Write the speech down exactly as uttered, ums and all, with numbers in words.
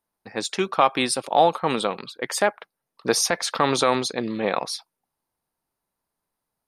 has two copies of all chromosomes except the sex chromosomes in males.